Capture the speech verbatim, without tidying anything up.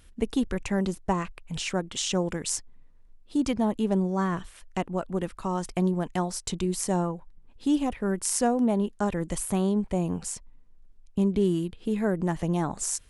The keeper turned his back and shrugged his shoulders. He did not even laugh at what would have caused anyone else to do so. He had heard so many utter the same things. Indeed, he heard nothing else.